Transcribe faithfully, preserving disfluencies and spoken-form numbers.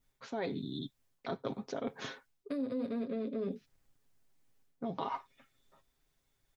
臭いなって思っちゃう。うんうんうんうんうん。のか。